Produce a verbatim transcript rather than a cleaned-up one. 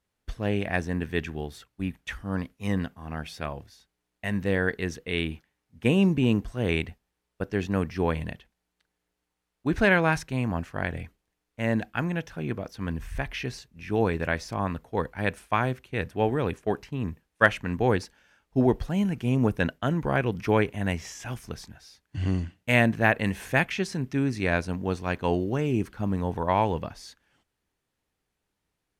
play as individuals, we turn in on ourselves. And there is a game being played, but there's no joy in it. We played our last game on Friday, and I'm going to tell you about some infectious joy that I saw on the court. I had five kids, well, really fourteen freshman boys, who were playing the game with an unbridled joy and a selflessness. Mm-hmm. And that infectious enthusiasm was like a wave coming over all of us.